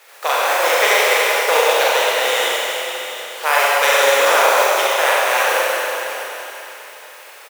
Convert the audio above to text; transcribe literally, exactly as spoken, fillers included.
ก่อนหน้านี้ก็ยังเห็นตัวปกติดีใครไปรู้ว่าเขาคิดแบบนั้น